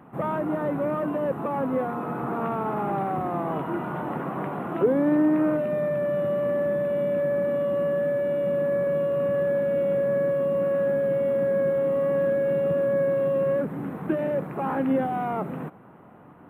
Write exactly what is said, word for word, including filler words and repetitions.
España y gol de España. De España.